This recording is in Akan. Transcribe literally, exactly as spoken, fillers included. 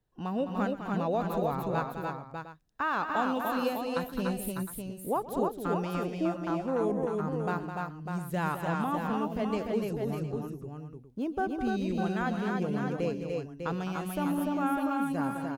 ma ho kwan ma wɔto aba a ɔno so yɛ akensi wɔto ameyo ahorow do amba biza ɔmanfo no pɛ dɛ ozi wɔn do nyimpa pii wɔn adwene yɛ wɔn dɛ amanyansɛm no ara